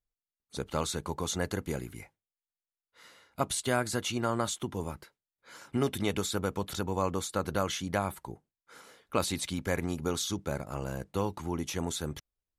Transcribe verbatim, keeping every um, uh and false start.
Zeptal se Kokos netrpělivě. A psťák začínal nastupovat. Nutně do sebe potřeboval dostat další dávku. Klasický perník byl super, ale to, kvůli čemu jsem